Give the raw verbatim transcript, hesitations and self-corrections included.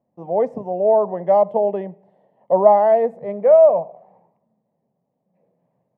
The voice of the Lord when God told him, "Arise and go."